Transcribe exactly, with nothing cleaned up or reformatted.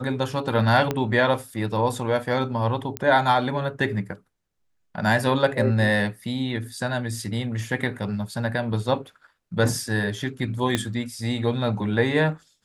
الراجل ده شاطر، انا هاخده، بيعرف يتواصل ويعرف يعرض مهاراته وبتاع، انا اعلمه انا التكنيكال. انا عايز اقول لك ان في في سنه من السنين، مش فاكر كان في سنه كام بالظبط، بس شركه فويس ودي اكس زي جولنا الجوليه،